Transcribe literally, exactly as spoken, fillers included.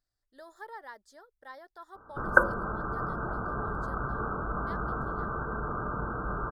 ଲୋହରା ରାଜ୍ୟ ପ୍ରାୟତଃ ପଡ଼ୋଶୀ ଉପତ୍ୟକାଗୁଡ଼ିକ ପର୍ଯ୍ୟନ୍ତ ବ୍ୟାପିଥିଲା ।